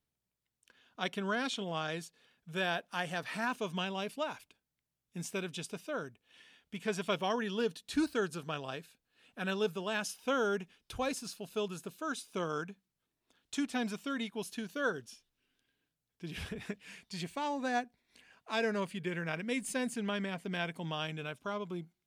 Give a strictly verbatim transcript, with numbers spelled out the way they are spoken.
I can rationalize that I have half of my life left instead of just a third. Because if I've already lived two-thirds of my life and I live the last third twice as fulfilled as the first third, two times a third equals two-thirds. Did you, did you follow that? I don't know if you did or not. It made sense in my mathematical mind, and I've probably